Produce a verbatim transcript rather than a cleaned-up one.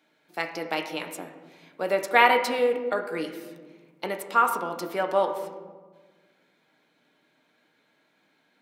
affected by cancer, whether it's gratitude or grief, and it's possible to feel both.